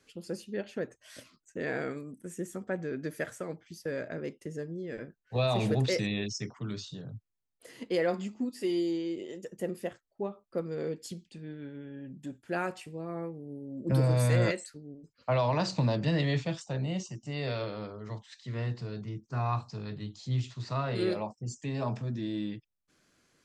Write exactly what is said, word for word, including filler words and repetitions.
Je trouve ça super chouette. C'est euh, c'est sympa de, de faire ça en plus euh, avec tes amis. euh, Ouais, c'est en chouette. groupe, Et, c'est c'est cool aussi. euh. et alors, du coup, c'est... t'aimes faire quoi comme euh, type de, de plat, tu vois, ou, ou de Euh, recette ou... alors là, ce qu'on a bien aimé faire cette année, c'était euh, genre tout ce qui va être euh, des tartes, euh, des quiches, tout ça, et Mm. alors tester un peu des